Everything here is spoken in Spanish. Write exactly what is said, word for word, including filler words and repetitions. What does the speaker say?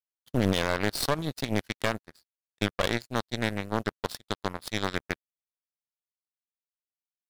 minerales son insignificantes. El país no tiene ningún depósito conocido de petróleo.